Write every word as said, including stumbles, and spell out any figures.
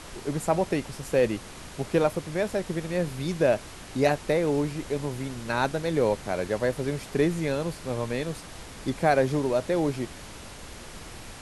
eu me sabotei com essa série. Porque ela foi a primeira série que eu vi na minha vida. E até hoje eu não vi nada melhor, cara. Já vai fazer uns treze anos, mais ou menos. E, cara, juro, até hoje